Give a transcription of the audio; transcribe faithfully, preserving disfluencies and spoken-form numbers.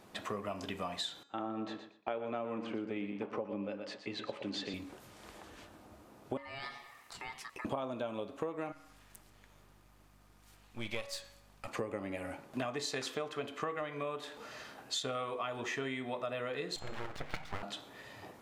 to program the device. And I will now run through the, the problem that is often seen. When we compile and download the program, we get a programming error. Now this says fail to enter programming mode, so I will show you what that error is.